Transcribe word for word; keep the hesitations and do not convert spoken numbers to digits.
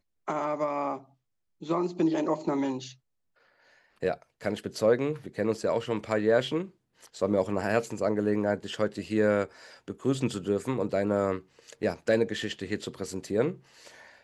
aber sonst bin ich ein offener Mensch. Ja, kann ich bezeugen. Wir kennen uns ja auch schon ein paar Jährchen. Es war mir auch eine Herzensangelegenheit, dich heute hier begrüßen zu dürfen und deine, ja, deine Geschichte hier zu präsentieren.